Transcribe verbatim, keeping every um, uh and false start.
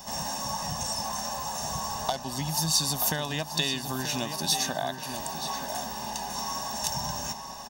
I believe this is a fairly updated version of this track.